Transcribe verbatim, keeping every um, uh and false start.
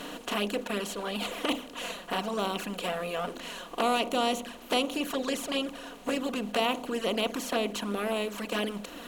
take it personally. Have a laugh and carry on. All right, guys, thank you for listening. We will be back with an episode tomorrow regarding